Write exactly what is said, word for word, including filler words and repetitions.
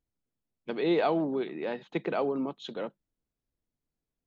طب ايه اول، يعني تفتكر اول ماتش جربت